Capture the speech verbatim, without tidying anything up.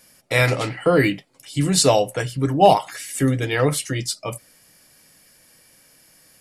and unhurried, he resolved that he would walk through the narrow streets of